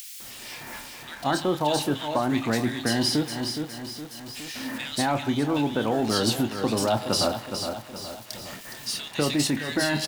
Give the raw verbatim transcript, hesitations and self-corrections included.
Aren't those all just fun, great experiences? Now, as we get a little bit older, this is for the rest of us. So these experiences